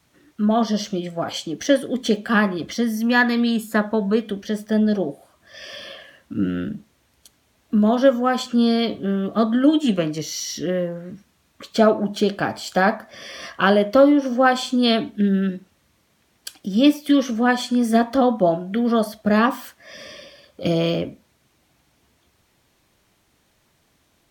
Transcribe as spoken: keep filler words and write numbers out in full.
możesz mieć właśnie przez uciekanie, przez zmianę miejsca pobytu, przez ten ruch. Może właśnie od ludzi będziesz chciał uciekać, tak? Ale to już właśnie jest już właśnie za tobą dużo spraw.